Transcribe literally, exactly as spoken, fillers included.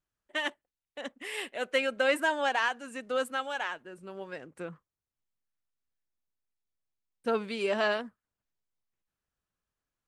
Eu tenho dois namorados e duas namoradas no momento. Tô bi, aham.